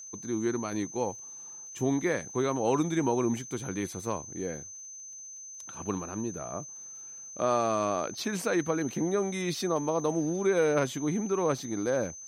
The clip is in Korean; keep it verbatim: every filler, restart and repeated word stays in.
것들이 의외로 많이 있고 좋은 게 거기 가면 어른들이 먹을 음식도 잘 돼 있어서 예 가볼만 합니다. 아, 칠사이팔 님 갱년기 신 엄마가 너무 우울해하시고 힘들어하시길래